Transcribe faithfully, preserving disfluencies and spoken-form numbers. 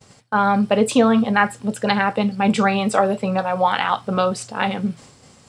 um, but it's healing, and that's what's going to happen. My drains are the thing that I want out the most. I am